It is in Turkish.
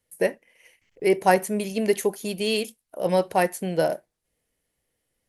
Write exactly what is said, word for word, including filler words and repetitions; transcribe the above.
Eee, Python bilgim de çok iyi değil ama Python da